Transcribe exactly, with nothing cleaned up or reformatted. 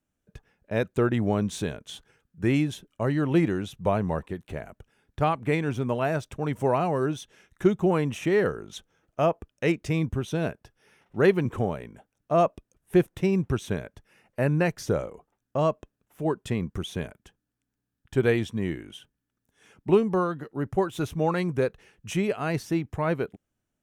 at thirty-one cents. These are your leaders by market cap. Top gainers in the last twenty-four hours, KuCoin shares up eighteen percent, Ravencoin up fifteen percent, and Nexo up fourteen percent. Today's news. Bloomberg reports this morning that G I C Private